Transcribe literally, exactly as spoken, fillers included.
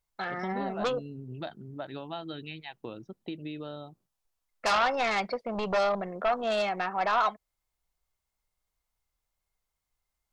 Thì không biết là À, bạn đi bạn bạn có bao giờ nghe nhạc của Justin Bieber không? có nha, Justin Bieber mình có nghe mà hồi đó ông